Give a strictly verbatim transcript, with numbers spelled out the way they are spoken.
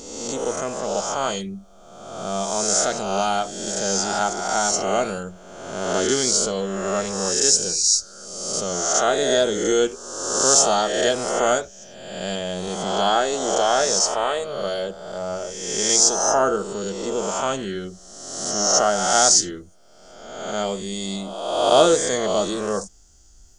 you come from behind uh, on the second lap because you have to pass the runner. Uh, by doing so, you're running more distance. So try to get a good first lap, get in front, and if you die, you die, that's fine, but uh, it makes it harder for the people behind you to try and pass you. Now, the other thing about the indoor